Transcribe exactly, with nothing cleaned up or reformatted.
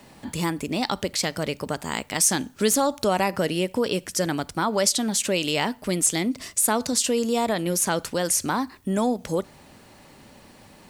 ध्यान दिने अपेक्षा गरेको बताएका छन्। रिजल्भद्वारा गरिएको एक जनमतमा western Australia, Queensland, south Australia र न्यू साउथ वेल्समा नो भोट